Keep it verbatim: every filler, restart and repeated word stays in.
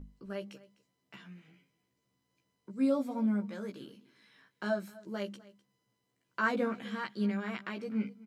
like, um, real vulnerability of, like, I don't have, you know, I, I didn't